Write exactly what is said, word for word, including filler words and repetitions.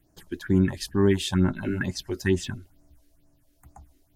between exploration and exploitation.